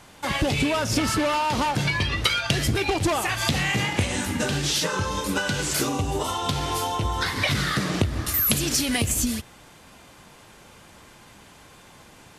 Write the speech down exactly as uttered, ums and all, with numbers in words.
Pour toi ce soir, exprès pour toi. D J Maxi.